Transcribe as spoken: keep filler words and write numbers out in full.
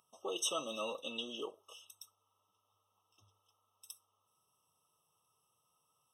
Subway terminal in New York.